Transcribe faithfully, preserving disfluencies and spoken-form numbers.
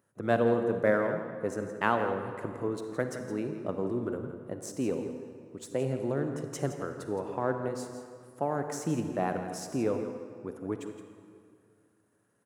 The metal of the barrel is an alloy composed principally of aluminum and steel, which they have learned to temper to a hardness far exceeding that of the steel with which